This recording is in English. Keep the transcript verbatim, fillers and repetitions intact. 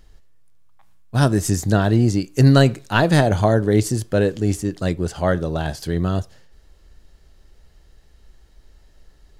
wow, this is not easy. And like, I've had hard races, but at least it like was hard the last three miles.